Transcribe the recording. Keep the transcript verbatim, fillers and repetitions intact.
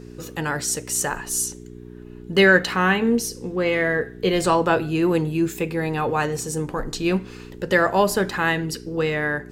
and our success. There are times where it is all about you and you figuring out why this is important to you, but there are also times where